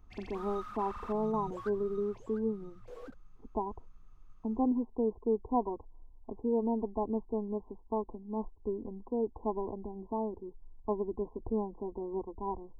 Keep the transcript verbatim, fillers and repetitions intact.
until South Carolina really leaves the Union, he thought, and then his face grew troubled as he remembered that Mister and Missus Fulton must be in great trouble and anxiety over the disappearance of their little daughter.